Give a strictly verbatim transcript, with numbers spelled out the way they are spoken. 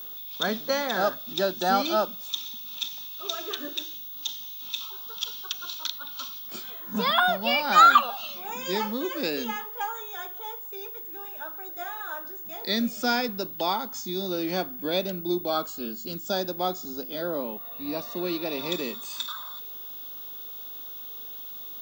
Right there. Up. You got down, See? Up. Oh my god. Dude, Come you're on. Wait, Get I moving. See, I'm telling you, I can't see if it's going up or down. I'm just guessing. Inside the box, you know, you have red and blue boxes. Inside the box is an arrow. That's the way you gotta hit it.